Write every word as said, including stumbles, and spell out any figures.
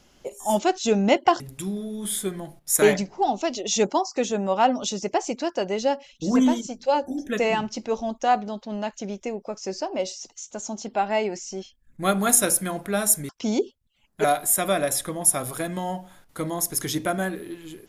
En fait, je m'éparpille. Doucement. Et Ça, du coup, en fait, je je pense que je me rallonge. Je sais pas si toi, t'as déjà, je sais pas oui, si toi, t'es un complètement. petit peu rentable dans ton activité ou quoi que ce soit, mais je sais pas si t'as senti pareil aussi. Moi, moi, ça se met en place, mais Puis, et, ah, ça va, là, je commence à vraiment commence parce que j'ai pas mal.